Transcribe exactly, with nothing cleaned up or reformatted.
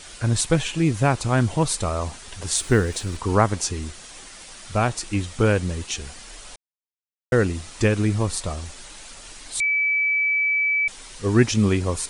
and especially that I am hostile to the spirit of gravity. That is bird nature. Verily deadly hostile. Originally hostile.